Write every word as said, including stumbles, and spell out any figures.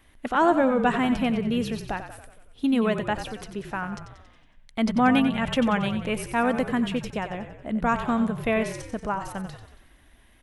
If Oliver were behindhand in these respects, he knew where the best were to be found. And morning after morning they scoured the country together, and brought home the fairest that blossomed.